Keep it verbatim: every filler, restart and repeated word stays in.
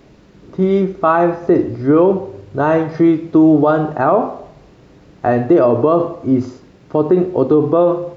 T five six zero nine three two one L and date of birth is fourteen October